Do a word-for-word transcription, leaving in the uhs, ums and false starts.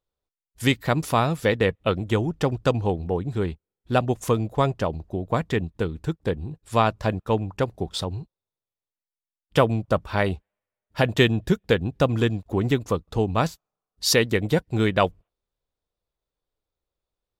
Việc khám phá vẻ đẹp ẩn giấu trong tâm hồn mỗi người là một phần quan trọng của quá trình tự thức tỉnh và thành công trong cuộc sống. Trong tập hai, hành trình thức tỉnh tâm linh của nhân vật Thomas sẽ dẫn dắt người đọc